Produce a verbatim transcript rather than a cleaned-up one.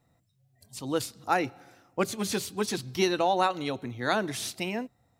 So listen, I let's, let's just let's just get it all out in the open here. I understand